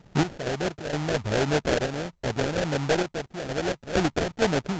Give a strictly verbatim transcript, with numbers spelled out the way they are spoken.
એ cyber ક્રાઇમના ભયને કારણે અજાણ્યા નંબરો પરથી આવેલા કોલ ઉપાડતો નથી.